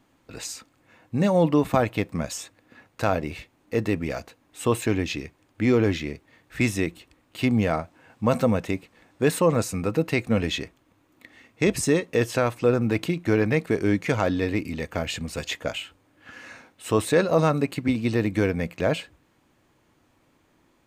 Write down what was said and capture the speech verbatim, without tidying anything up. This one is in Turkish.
Ne olduğu fark etmez. Tarih, edebiyat, sosyoloji, biyoloji, fizik, kimya, matematik ve sonrasında da teknoloji. Hepsi etraflarındaki görenek ve öykü halleri ile karşımıza çıkar. Sosyal alandaki bilgileri görenekler,